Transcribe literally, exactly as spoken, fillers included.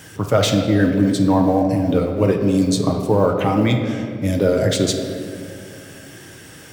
profession here and believe it's normal, and uh, what it means uh, for our economy. And uh, actually, this